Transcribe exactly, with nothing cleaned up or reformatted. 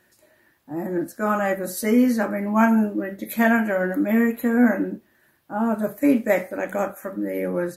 And it's gone overseas. I mean, one went to Canada and America, and oh, the feedback that I got from there was